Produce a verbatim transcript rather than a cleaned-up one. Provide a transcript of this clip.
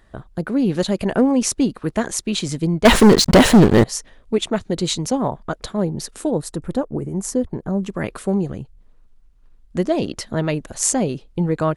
I grieve that I can only speak with that species of indefinite definiteness which mathematicians are, at times, forced to put up with in certain algebraic formulae. The date, I may thus say, in regard